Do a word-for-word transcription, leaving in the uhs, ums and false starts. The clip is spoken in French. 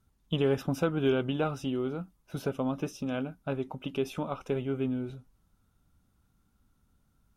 Il est responsable de la bilharziose, sous sa forme intestinale, avec complications artério-veineuses.